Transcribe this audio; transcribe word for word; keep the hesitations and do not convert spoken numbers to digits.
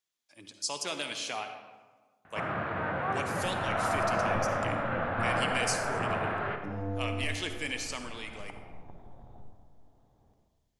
And Salty Alabama shot like what felt like fifty times that game, and he missed forty-nine. Um, he actually finished Summer League like